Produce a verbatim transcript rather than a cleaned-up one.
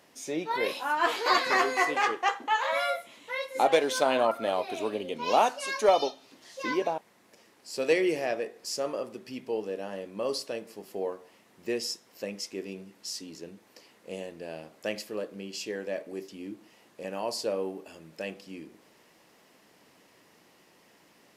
Secret. Absolute secret. I better sign off now because we're going to get in lots of trouble. See you, bye. So there you have it. Some of the people that I am most thankful for this Thanksgiving season. And uh, thanks for letting me share that with you. And also, um, thank you.